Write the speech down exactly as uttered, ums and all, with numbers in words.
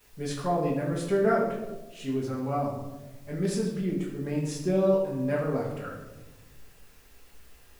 Miss Crawley never stirred out. She was unwell, and Missus Bute remained still and never left her.